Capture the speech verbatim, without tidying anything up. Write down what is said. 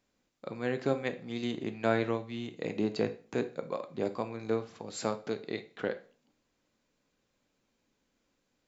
America met Miley in Nairobi and they chatted about their common love for Salted Egg Crab